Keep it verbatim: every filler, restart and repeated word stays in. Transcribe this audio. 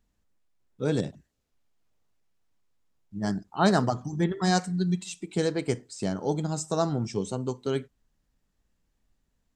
Öyle. Yani aynen bak, bu benim hayatımda müthiş bir kelebek etkisi yani. O gün hastalanmamış olsam doktora